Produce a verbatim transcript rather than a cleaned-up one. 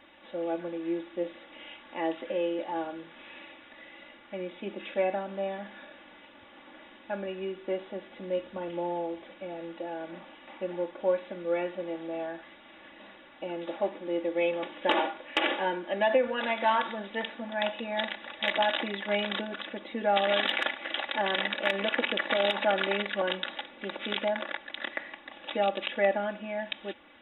So I'm going to use this as a, um, and you see the tread on there? I'm going to use this as to make my mold, and um, then we'll pour some resin in there, and hopefully the rain will stop. Um, another one I got was this one right here. I bought these rain boots for two dollars, um, and look at the soles on these ones. Do you see them? See all the tread on here? With